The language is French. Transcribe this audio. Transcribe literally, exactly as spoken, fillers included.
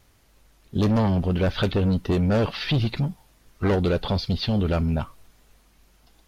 Les membres de la fraternité meurent physiquement lors de la transmission de l'Amna.